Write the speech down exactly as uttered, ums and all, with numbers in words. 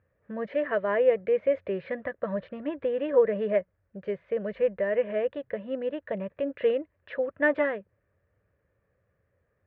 मुझे हवाई अड्डे से स्टेशन तक पहुँचने में देरी हो रही है, जिससे मुझे डर है कि कहीं मेरी कनेक्टिंग ट्रेन छूट न जाए।